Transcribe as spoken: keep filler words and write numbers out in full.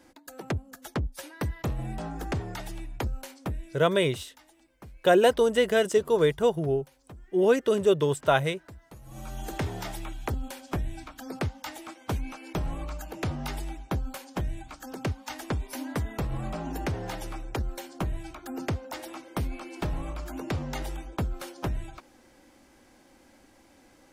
रमेश, काल्हि तुंहिंजे घर जेको वेठो हुओ, उहो ई तुंहिंजो दोस्तु आहे?